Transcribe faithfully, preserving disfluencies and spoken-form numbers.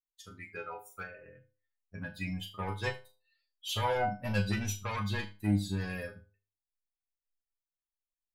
it's a leader of uh, Energenius project. So Energenius project is uh,